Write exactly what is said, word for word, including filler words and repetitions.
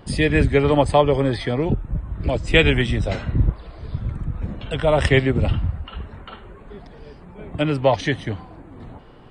سيدز قدروا ما صابوا خلنا يشيروا ما تيادر بيجيتها أكره خير برا أنا زباخشيتيو